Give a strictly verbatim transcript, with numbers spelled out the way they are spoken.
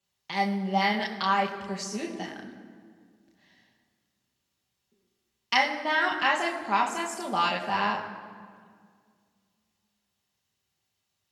And then I pursued them. And now, as I've processed a lot of that,